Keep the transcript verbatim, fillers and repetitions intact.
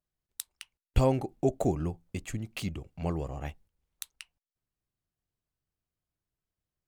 tong okolo e chuny kido moluorore.